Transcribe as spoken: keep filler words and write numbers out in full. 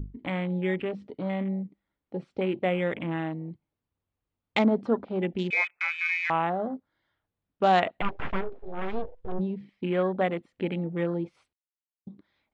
and you're just in the state that you're in, and it's okay to be for a while, but at some point when you feel that it's getting really